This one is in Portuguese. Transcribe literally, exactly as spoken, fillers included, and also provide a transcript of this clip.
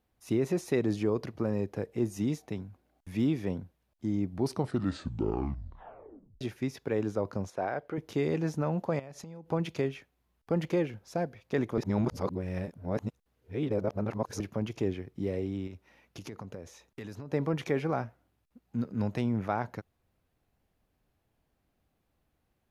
Se esses seres de outro planeta existem, vivem e buscam felicidade, é difícil para eles alcançar porque eles não conhecem o pão de queijo. Pão de queijo, sabe? Aquele que você nenhum é de pão de queijo. E aí, o que que acontece? Eles não têm pão de queijo lá. N- não tem vaca.